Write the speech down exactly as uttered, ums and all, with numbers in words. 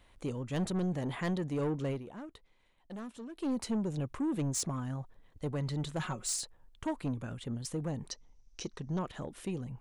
The old gentleman then handed the old lady out, and after looking at him with an approving smile, they went into the house, talking about him as they went. Kit could not help feeling